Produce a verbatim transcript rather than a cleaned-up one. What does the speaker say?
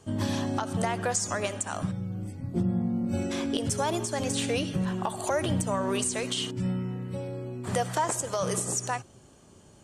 of Negros Oriental. In twenty twenty-three, according to our research, the festival is expected